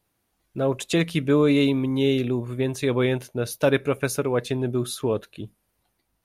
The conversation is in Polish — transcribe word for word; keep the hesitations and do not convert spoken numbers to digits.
"Nauczycielki były jej mniej lub więcej obojętne, stary profesor łaciny był słodki."